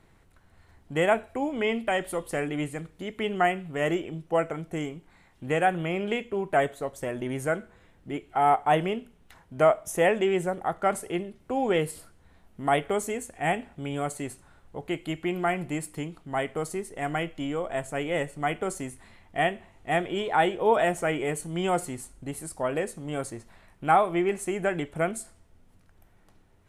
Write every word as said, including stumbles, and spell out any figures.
There are two main types of cell division. Keep in mind very important thing. There are mainly two types of cell division. Uh, I mean the cell division occurs in two ways, mitosis and meiosis. Okay, keep in mind this thing, mitosis, M I T O S I S, mitosis, and M E I O S I S, meiosis. This is called as meiosis. Now we will see the difference.